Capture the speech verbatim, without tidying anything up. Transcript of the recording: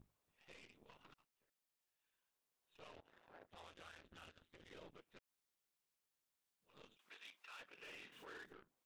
hay while I'm out there. So I apologize, not in the studio, but uh, one of those busy type of days where you're